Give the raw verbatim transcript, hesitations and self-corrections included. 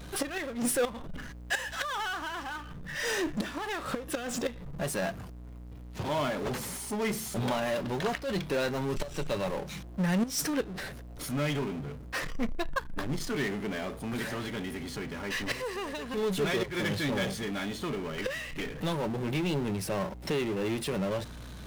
ゼロよミソ黙れよこいつマジで。ナイス。おい遅いっす。お前僕がトイレ行ってる間も歌ってただろ。何しとる。繋いどるんだよ。何しとるえぐくない。こんだけ長時間離席しといて配信繋いでくれる人に対して何しとるはえぐっけ。なんか僕リビングにさテレビが YouTube 流し